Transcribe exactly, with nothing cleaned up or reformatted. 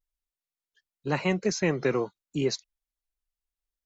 La gente se enteró y